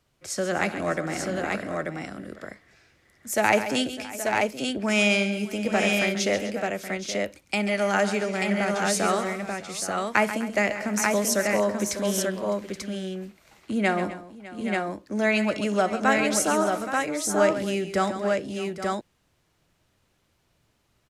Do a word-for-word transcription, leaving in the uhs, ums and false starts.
so that I can order my own so that I can order my own Uber. So I think so I think when you think about a friendship, think about a friendship, and it allows you to learn about yourself. Learn about yourself. I think that comes full circle between circle between you know you know learning what you love about yourself, what you love about yourself, what you don't, what you don't.